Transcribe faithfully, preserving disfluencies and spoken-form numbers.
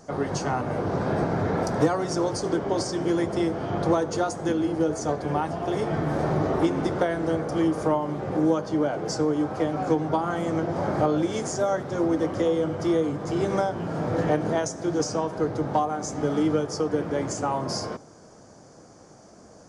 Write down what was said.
Every channel. There is also the possibility to adjust the levels automatically, independently from what you have. So you can combine a Lizard with a K M T eighteen and ask to the software to balance the levels so that they sound